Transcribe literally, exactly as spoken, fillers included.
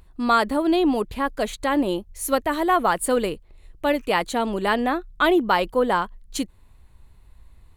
माधवने मोठ्या कष्टाने स्वतःला वाचवले, पण त्याच्या मुलांना आणि बायकोला चित्त